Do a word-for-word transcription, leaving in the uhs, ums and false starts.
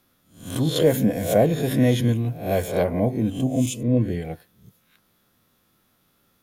Doeltreffende en veilige geneesmiddelen blijven daarom ook in de toekomst onontbeerlijk.